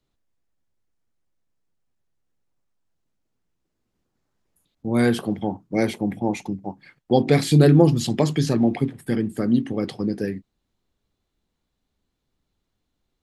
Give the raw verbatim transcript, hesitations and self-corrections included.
Ouais, je comprends. Ouais, je comprends, je comprends. Bon, personnellement, je me sens pas spécialement prêt pour faire une famille, pour être honnête avec